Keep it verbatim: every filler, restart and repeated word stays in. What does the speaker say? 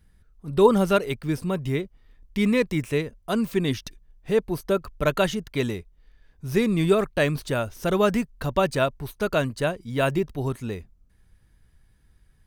दोन हजार एकवीस मध्ये तिने तिचे अनफिनिश्ड हे पुस्तक प्रकाशित केले, जे न्यूयॉर्क टाइम्सच्या सर्वाधिक खपाच्या पुस्तकांच्या यादीत पोहोचले.